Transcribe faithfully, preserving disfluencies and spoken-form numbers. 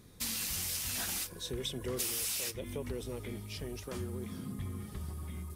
So there's some dirt in there, so that filter has not been changed regularly.